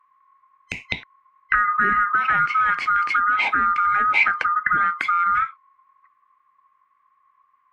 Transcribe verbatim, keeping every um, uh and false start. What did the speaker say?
erangi ya kinekye n'ebishaka biguratine.